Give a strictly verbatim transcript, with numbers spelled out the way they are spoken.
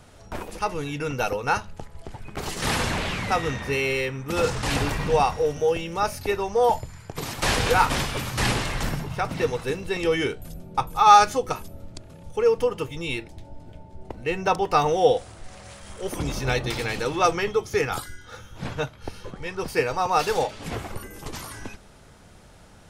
多分いるんだろうな。多分全部いるとは思いますけども、いやキャプテンも全然余裕。ああーそうか、これを取るときに連打ボタンをオフにしないといけないんだ。うわめんどくせえなめんどくせえな。まあまあでも